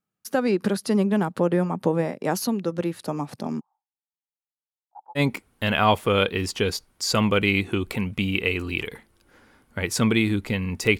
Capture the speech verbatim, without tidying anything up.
Staví proste niekto na pódium a povie, ja som dobrý v tom a v tom. I think an alpha is just somebody who can be a leader, right? Somebody who can take